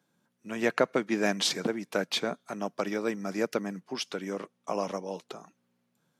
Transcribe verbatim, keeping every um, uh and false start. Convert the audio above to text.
No hi ha cap evidència d'habitatge en el període immediatament posterior a la revolta.